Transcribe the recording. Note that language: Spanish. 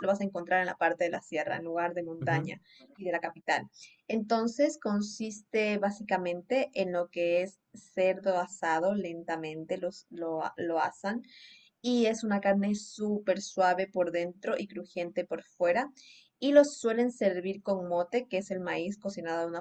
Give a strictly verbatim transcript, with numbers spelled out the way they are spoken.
lo vas a encontrar en la parte de la sierra, en lugar de Ujú. montaña y de la capital. Entonces consiste básicamente en lo que es cerdo asado lentamente, los, lo, a- lo asan y es una carne súper suave por dentro y crujiente por fuera. Y los suelen servir con mote, que es el maíz cocinado de una